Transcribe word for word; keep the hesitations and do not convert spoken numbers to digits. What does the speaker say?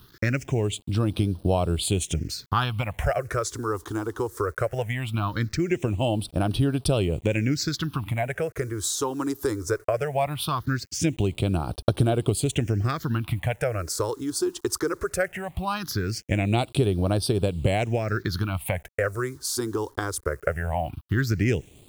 and of course, drinking water systems. I have been a proud customer of Kinetico for a couple of years now in two different homes, and I'm here to tell you that a new system from Kinetico can do so many things that other water softeners simply cannot. A Kinetico system from Hofferman can cut down on salt usage. It's going to protect your appliances, and I'm not kidding when I say that bad water is going to affect every single aspect of your home. Here's the deal.